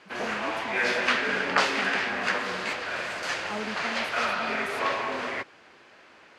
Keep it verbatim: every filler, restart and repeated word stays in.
Ahorita no estoy